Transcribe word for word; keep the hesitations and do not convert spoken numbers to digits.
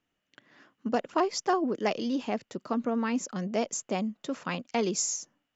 but Five Star would likely have to compromise on that stand to find Alice